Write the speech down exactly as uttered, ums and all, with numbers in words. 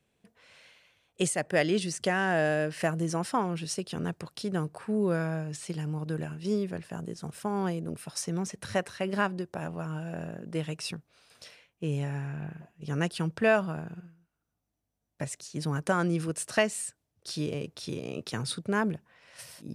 Et ça peut aller jusqu'à euh, faire des enfants. Je sais qu'il y en a pour qui, d'un coup, euh, c'est l'amour de leur vie, ils veulent faire des enfants. Et donc, forcément, c'est très, très grave de ne pas avoir euh, d'érection. Et il euh, y en a qui en pleurent euh, parce qu'ils ont atteint un niveau de stress qui est, qui est, qui est insoutenable.